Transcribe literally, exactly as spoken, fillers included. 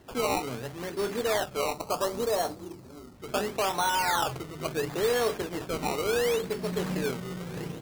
Recomendou direto, eu passava direto. Para informar o que aconteceu, se ele me chamou, o que aconteceu.